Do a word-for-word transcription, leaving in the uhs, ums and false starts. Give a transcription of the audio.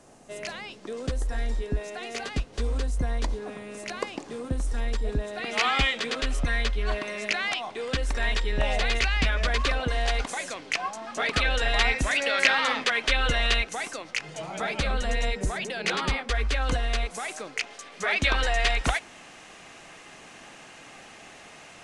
Stank. Do the stanky leg. Stank, stank. Do the stanky leg. Stank. Do the stanky leg. Stank. Do the stanky leg. Stank. Do the stanky leg. Now break your legs. Break them. Break your legs. Break them. Tell them break your legs. Break them. Break your legs. Break them. Don't even break your legs. Break them. Break your legs.